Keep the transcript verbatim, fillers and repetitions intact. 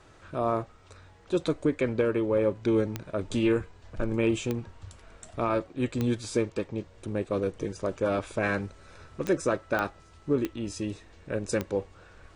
Uh, just a quick and dirty way of doing a gear animation. Uh, you can use the same technique to make other things like a fan or things like that. Really easy and simple.